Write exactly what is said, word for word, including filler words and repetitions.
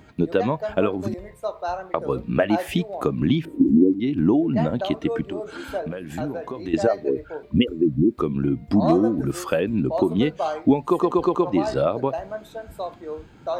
notamment. Alors, vous arbres maléfiques comme l'if, le noyer, l'aulne, hein, qui étaient plutôt mal vus, encore des arbres merveilleux comme le bouleau ou le frêne, le pommier, ou encore, encore, encore des arbres